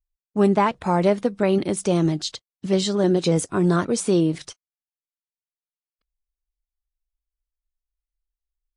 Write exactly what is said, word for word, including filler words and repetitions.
When that part of the brain is damaged, visual images are not received.